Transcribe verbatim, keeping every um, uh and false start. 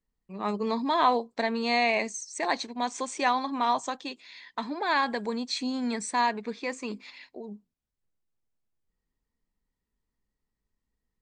Algo normal. Pra mim é, sei lá, tipo uma social normal, só que arrumada, bonitinha, sabe? Porque assim, o